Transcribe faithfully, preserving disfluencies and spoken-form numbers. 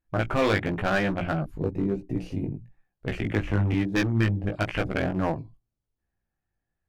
Mae'r coleg yn cau am yr haf wedi i'r dydd Llun, felly gallwn ni ddim mynd at llyfrau yn ôl.